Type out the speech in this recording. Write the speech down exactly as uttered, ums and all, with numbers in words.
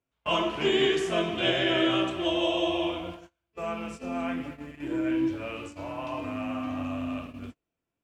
On Christendale at morn, then sang the angels all.